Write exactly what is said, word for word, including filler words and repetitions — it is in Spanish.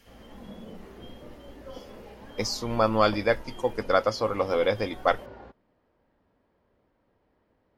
Es un manual didáctico que trata sobre los deberes del I P A R C.